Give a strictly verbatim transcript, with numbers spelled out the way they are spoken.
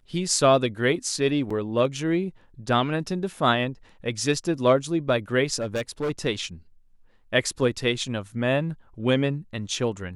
He saw the great city where luxury, dominant and defiant, existed largely by grace of exploitation. Exploitation of men, women, and children.